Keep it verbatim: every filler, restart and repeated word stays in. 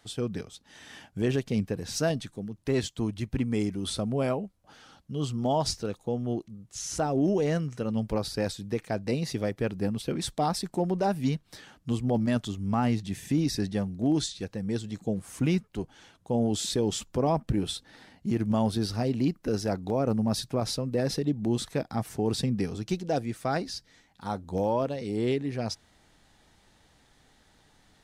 o seu Deus. Veja que é interessante como o texto de primeiro Samuel nos mostra como Saul entra num processo de decadência e vai perdendo o seu espaço, e como Davi, nos momentos mais difíceis, de angústia, até mesmo de conflito com os seus próprios irmãos israelitas, agora numa situação dessa ele busca a força em Deus. O que que Davi faz? Agora ele já